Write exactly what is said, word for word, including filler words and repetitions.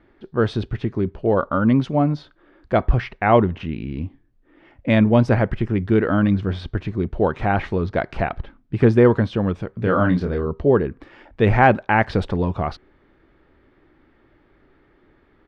versus particularly poor earnings ones got pushed out of G E, and ones that had particularly good earnings versus particularly poor cash flows got kept because they were concerned with their earnings that they were reported. They had access to low-cost.